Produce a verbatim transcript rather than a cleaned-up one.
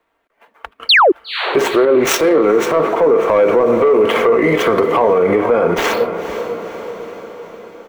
Israeli sailors have qualified one boat for each of the following events.